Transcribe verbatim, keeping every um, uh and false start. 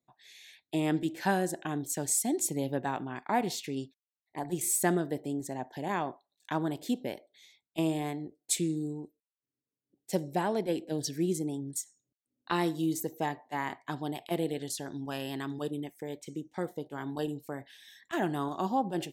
And because I'm so sensitive about my artistry, at least some of the things that I put out, I want to keep it. And to, to validate those reasonings, I use the fact that I want to edit it a certain way and I'm waiting for it to be perfect, or I'm waiting for, I don't know, a whole bunch of